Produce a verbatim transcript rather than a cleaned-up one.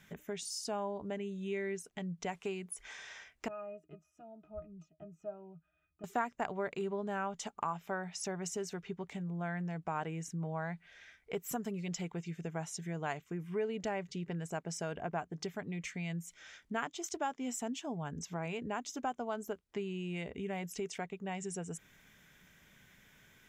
for so many years and decades. Guys, it's so important. And so the fact that we're able now to offer services where people can learn their bodies more, it's something you can take with you for the rest of your life. We've really dived deep in this episode about the different nutrients, not just about the essential ones, right? Not just about the ones that the United States recognizes as a